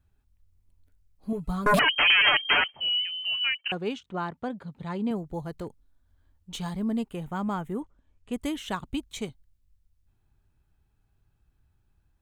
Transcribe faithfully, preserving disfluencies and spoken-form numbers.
હું ભાંગેલા પ્રવેશદ્વાર પર ગભરાઈને ઊભો હતો જ્યારે મને કહેવામાં આવ્યું કે તે શાપિત છે.